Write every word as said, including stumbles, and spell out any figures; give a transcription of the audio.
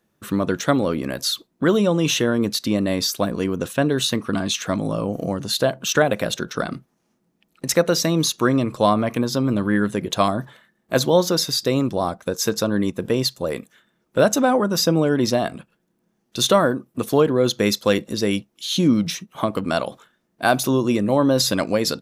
from other tremolo units, really only sharing its D N A slightly with the Fender Synchronized Tremolo or the Stratocaster Trem. It's got the same spring and claw mechanism in the rear of the guitar, as well as a sustain block that sits underneath the bass plate, but that's about where the similarities end. To start, the Floyd Rose bass plate is a huge hunk of metal, absolutely enormous, and it weighs a